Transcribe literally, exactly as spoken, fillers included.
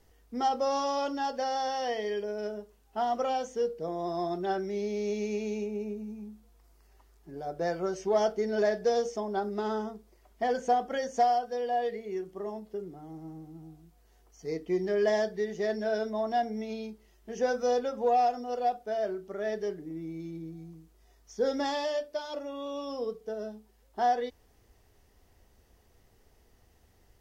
Ma bonne Adèle, embrasse ton ami. La belle reçoit une lettre de son amant, elle s'empressa de la lire promptement. C'est une lettre d'Eugène, mon ami, je veux le voir, me rappelle près de lui. Se met en route, arrive.